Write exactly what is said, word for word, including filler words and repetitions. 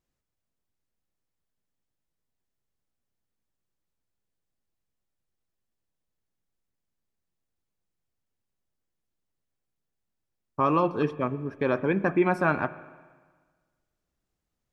خلاص قشطة، مفيش مشكلة. طب انت في مثلا